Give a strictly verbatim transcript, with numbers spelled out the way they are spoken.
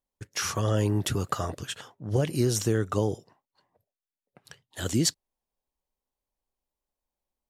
trying to accomplish? What is their goal? Now, these